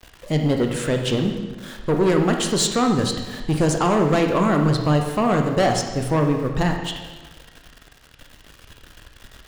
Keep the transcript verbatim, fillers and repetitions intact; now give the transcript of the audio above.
admitted Fred Jim. But we are much the strongest because our right arm was by far the best before we were patched.